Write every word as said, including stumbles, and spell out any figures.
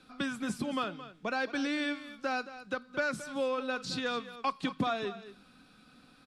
businesswoman, but I believe that the best role that she has occupied